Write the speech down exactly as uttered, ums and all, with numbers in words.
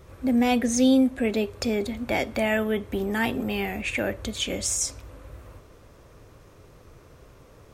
The magazine predicted that there would be nightmare shortages.